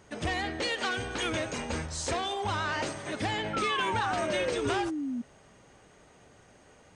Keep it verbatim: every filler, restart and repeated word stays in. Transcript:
You can't get under it, so wide. You can't get around it, you must